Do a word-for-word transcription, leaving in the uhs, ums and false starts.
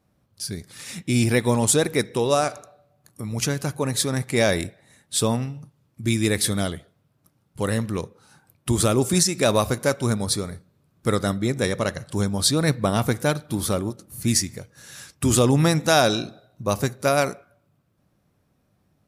Sí. Y reconocer que todas, muchas de estas conexiones que hay son bidireccionales. Por ejemplo, tu salud física va a afectar tus emociones, pero también de allá para acá. Tus emociones van a afectar tu salud física. Tu salud mental va a afectar